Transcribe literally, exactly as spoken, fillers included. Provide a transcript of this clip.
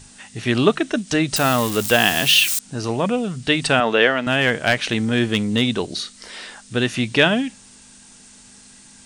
If you look at the detail of the dash, there's a lot of detail there, and they are actually moving needles. But if you go